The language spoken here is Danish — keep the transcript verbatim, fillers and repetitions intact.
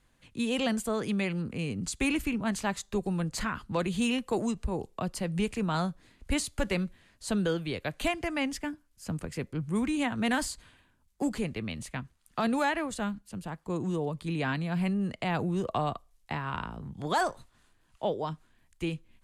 i et eller andet sted imellem en spillefilm og en slags dokumentar, hvor det hele går ud på at tage virkelig meget pis på dem, som medvirker. Kendte mennesker, som for eksempel Rudy her, men også ukendte mennesker. Og nu er det jo så, som sagt, gået ud over Giuliani, og han er ude og er vred over det,